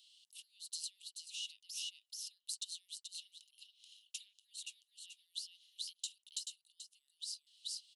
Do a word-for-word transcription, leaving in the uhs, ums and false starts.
Froze deserves to ship, ship, serves, deserves, deserves to become. Trappers, trappers, trappers, into, into, thingers, serves.